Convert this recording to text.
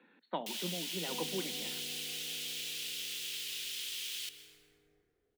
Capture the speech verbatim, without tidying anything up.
สองชั่วโมงที่แล้วก็พูดอย่างเงี้ย